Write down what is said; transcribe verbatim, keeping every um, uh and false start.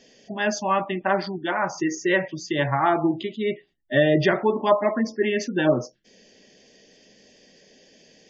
começam a tentar julgar se é certo, se é errado, o que que é, de acordo com a própria experiência delas.